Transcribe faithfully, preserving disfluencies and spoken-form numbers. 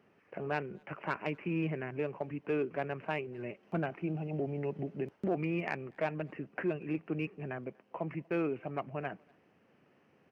ทางด้านทักษะ ไอ ที หั่นน่ะเรื่องคอมพิวเตอร์การนำใช้นี่แหละขณะทีมเฮายังบ่มีโน้ตบุ๊กเด้บ่มีอันการบันทึกเครื่องอิเล็กทรอนิกส์หั่นน่ะแบบคอมพิวเตอร์สำหรับหัวหน้า